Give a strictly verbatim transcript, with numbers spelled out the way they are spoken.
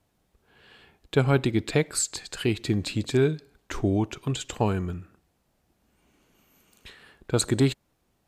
Der heutige Text trägt den Titel Tod und Träumen. Das Gedicht